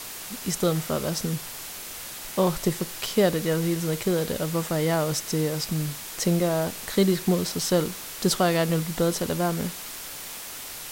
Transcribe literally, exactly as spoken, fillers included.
I stedet for at være sådan, åh, oh, det er forkert, at jeg hele tiden er ked af det, og hvorfor er jeg også det, og sådan tænker kritisk mod sig selv. Det tror jeg gerne, jeg vil blive bedre til at lade være med.